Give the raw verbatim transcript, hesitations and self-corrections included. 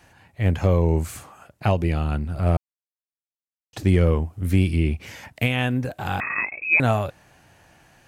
and Hove, Albion, uh, to the O, V E. And, uh, you know,